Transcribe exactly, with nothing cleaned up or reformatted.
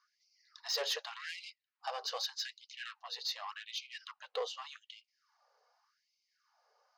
L'esercito Rai avanzò senza inghiottire la posizione, ricevendo piuttosto aiuti.